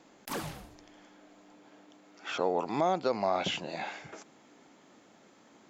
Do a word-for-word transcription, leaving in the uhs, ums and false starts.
шаурма домашняя.